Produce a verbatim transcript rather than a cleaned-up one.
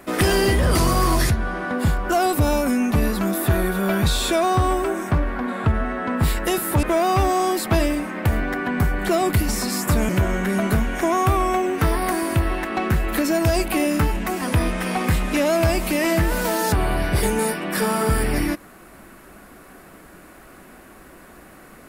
good, ooh. Love Island is my favorite show. If we rose, babe, blow kisses, turn around and go home. Cause I like it, I like it. Yeah, I like it. In the corner.